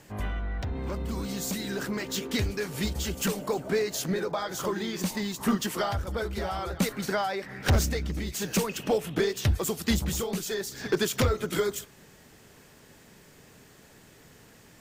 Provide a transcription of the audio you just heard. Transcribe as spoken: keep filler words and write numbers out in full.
Wat doe je zielig met je kinderwietje? Jonko bitch, middelbare scholieren stiest. Vloedje vragen, beukje halen, kippie draaien. Ga een stikje fietsen, jointje poffen bitch. Alsof het iets bijzonders is, het is kleuterdrugs.